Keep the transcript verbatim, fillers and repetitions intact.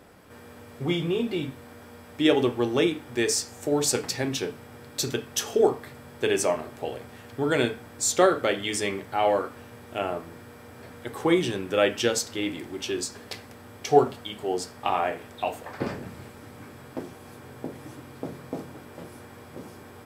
We need to be able to relate this force of tension to the torque that is on our pulley. We're going to start by using our um, equation that I just gave you, which is torque equals I alpha.